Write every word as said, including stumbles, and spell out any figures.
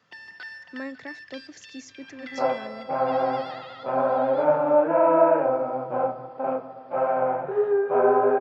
Майнкрафт топовский испытывает цунами.